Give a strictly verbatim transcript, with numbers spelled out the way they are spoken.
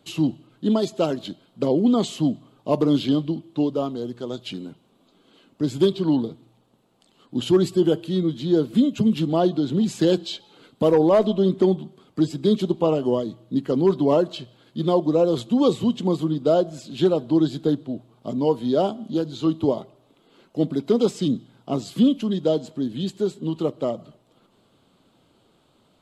Sul e, mais tarde, da Unasul, abrangendo toda a América Latina. Presidente Lula, o senhor esteve aqui no dia vinte e um de maio de dois mil e sete para, ao lado do então presidente do Paraguai, Nicanor Duarte, inaugurar as duas últimas unidades geradoras de Itaipu, a nove A e a dezoito A, completando, assim, as vinte unidades previstas no tratado.